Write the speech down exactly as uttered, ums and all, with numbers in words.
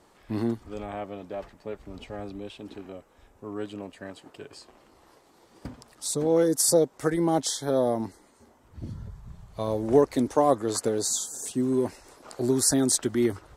Mm-hmm. Then I have an adapter plate from the transmission to the original transfer case. So it's uh, pretty much um, a work in progress. There's few loose ends to be